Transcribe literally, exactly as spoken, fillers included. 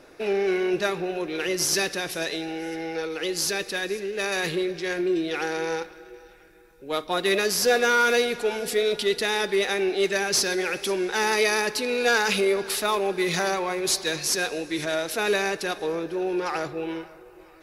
عندهم العزة فإن العزة لله جميعا. وقد نزل عليكم في الكتاب أن إذا سمعتم آيات الله يكفر بها ويستهزأ بها فلا تقعدوا معهم